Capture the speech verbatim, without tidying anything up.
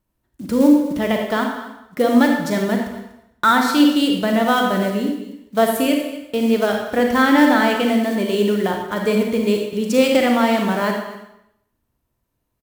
Dhoom ധഡക്ക, Gammat Jammat, Ashi he ബനവാ Banwi, വസീർ എന്നിവ പ്രധാന നായകനെന്ന നിലയിലുള്ള അദ്ദേഹത്തിന്റെ വിജയകരമായ മറാത്തി